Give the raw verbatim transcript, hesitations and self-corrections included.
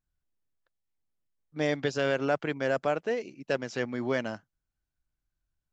Me empecé a ver la primera parte y también se ve muy buena.